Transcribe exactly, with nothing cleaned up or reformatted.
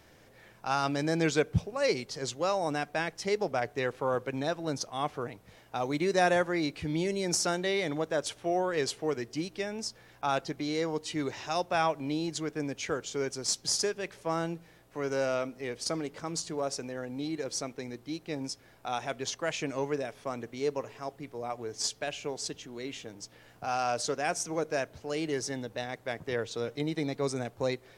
Um, and then there's a plate as well on that back table back there for our benevolence offering. Uh, we do that every Communion Sunday, and what that's for is for the deacons uh, to be able to help out needs within the church. So it's a specific fund for the, if somebody comes to us and they're in need of something, the deacons uh, have discretion over that fund to be able to help people out with special situations. Uh, so that's what that plate is in the back back there. So anything that goes in that plate